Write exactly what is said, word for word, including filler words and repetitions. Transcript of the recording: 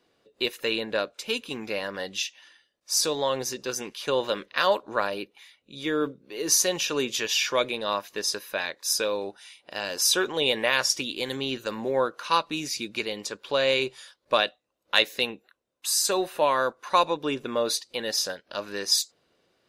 if they end up taking damage, so long as it doesn't kill them outright, you're essentially just shrugging off this effect. So uh, certainly a nasty enemy the more copies you get into play, but I think so far probably the most innocent of this